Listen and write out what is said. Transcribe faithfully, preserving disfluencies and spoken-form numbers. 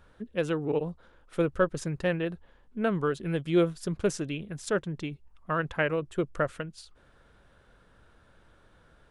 as a rule, for the purpose intended, numbers, in the view of simplicity and certainty, are entitled to a preference.